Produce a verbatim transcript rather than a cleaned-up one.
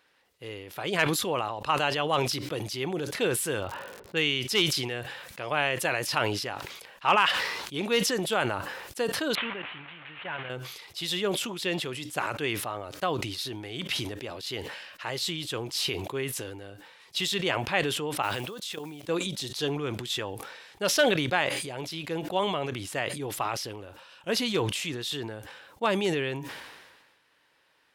诶，反应还不错啦，我怕大家忘记本节目的特色，所以这一集呢，赶快再来唱一下。好啦，言归正传啦，在特殊的情境之下呢，其实用触身球去砸对方啊，到底是没品的表现，还是一种潜规则呢？其实两派的说法，很多球迷都一直争论不休。那上个礼拜，洋基跟光芒的比赛又发生了，而且有趣的是呢，外面的人